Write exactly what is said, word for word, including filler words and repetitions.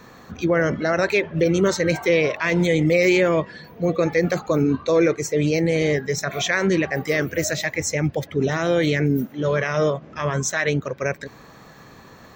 Y bueno, la verdad que venimos en este año y medio muy contentos con todo lo que se viene desarrollando y la cantidad de empresas ya que se han postulado y han logrado avanzar e incorporar tecnología.